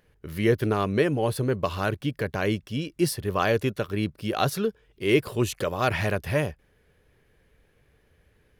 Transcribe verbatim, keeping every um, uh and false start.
Vietnam میں موسم بہار کی کٹائی کی اس روایتی تقریب کی اصل ایک خوشگوار حیرت ہے۔